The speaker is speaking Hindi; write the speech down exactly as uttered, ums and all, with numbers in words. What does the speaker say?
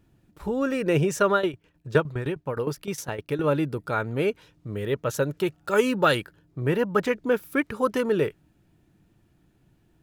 फूल ही नहीं समाई जब मेरे पड़ोस की साइकिल वाली दुकान में मेरे पसंद के कई बाइक मेरे बजट में फ़िट होते मिले।